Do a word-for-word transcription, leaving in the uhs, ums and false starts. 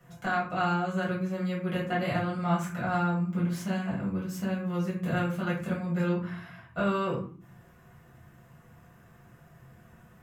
startup a za rok ze mě bude tady Elon Musk a budu se, budu se vozit v elektromobilu.